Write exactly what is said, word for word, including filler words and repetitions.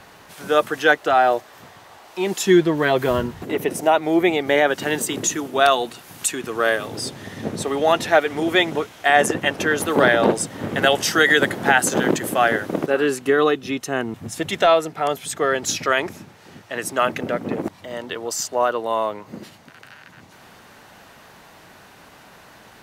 the projectile into the railgun. If it's not moving, it may have a tendency to weld to the rails. So we want to have it moving as it enters the rails, and that'll trigger the capacitor to fire. That is Garolite G ten. It's fifty thousand pounds per square inch strength, and it's non-conductive, and it will slide along.